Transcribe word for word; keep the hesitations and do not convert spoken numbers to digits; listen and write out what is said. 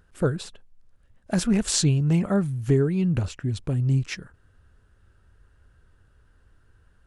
First, as we have seen, they are very industrious by nature.